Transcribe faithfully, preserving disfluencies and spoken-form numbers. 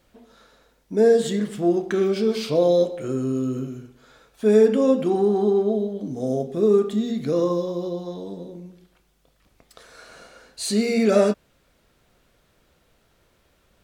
Mais il faut que je chante. Fais dodo, mon petit gars. Si la